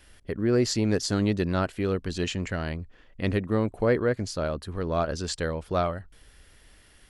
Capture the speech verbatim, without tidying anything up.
It really seemed that Sonia did not feel her position trying, and had grown quite reconciled to her lot as a sterile flower.